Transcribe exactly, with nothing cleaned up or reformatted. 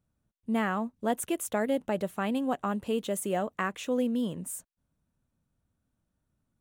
Now, let's get started by defining what on-page S E O actually means.